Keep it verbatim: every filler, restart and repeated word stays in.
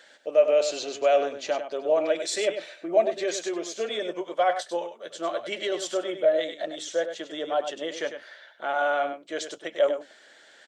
other verses as well in chapter one. Like I say, we want to just do a study in the book of Acts, but it's not a detailed study by any stretch of the imagination, um, just to pick out